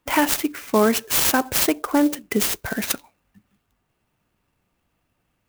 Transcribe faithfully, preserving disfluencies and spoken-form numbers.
Fantastic Four's subsequent dispersal.